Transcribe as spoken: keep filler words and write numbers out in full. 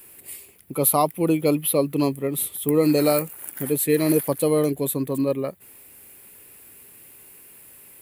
ఇంకా సాపు పొడి కలిపి చల్లుతున్నాం ఫ్రెండ్స్. చూడండి ఎలా అంటే చేను అనేది పచ్చబడడం కోసం తొందరలో.